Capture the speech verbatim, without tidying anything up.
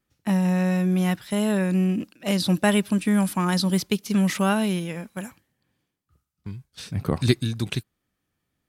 Euh, mais après, euh, elles n'ont pas répondu, enfin, elles ont respecté mon choix et euh, voilà. Mmh. D'accord. Les, donc, les